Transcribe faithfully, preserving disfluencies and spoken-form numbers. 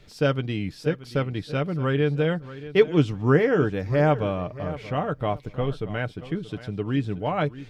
seventy-six, seventy-seven, right in there. It was rare to have a, a shark off the coast of Massachusetts, and the reason why